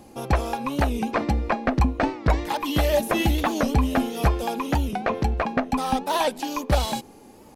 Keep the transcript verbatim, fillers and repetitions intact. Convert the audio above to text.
kábíyèsí ìlú mi ọ̀tọ̀ ni bàbá júbà.